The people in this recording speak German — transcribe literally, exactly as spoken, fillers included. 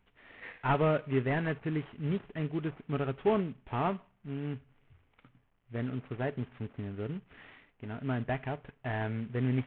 Aber wir wären natürlich nicht ein gutes Moderatorenpaar, wenn unsere Seiten nicht funktionieren würden. Genau, immer ein Backup, ähm, wenn wir nicht